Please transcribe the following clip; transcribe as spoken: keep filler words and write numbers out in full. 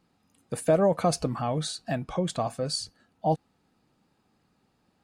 The Federal Custom House and Post Office also